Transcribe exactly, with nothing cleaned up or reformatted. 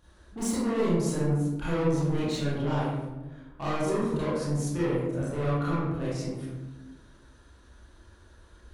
Mister Williamson's poems of nature and life are as orthodox in spirit as they are commonplace in